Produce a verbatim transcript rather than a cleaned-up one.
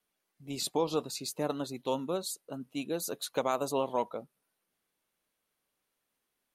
Disposa de cisternes i tombes antigues excavades a la roca.